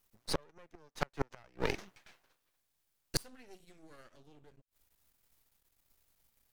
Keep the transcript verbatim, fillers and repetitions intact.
So it might be a little tough to evaluate. Somebody that you were a little bit more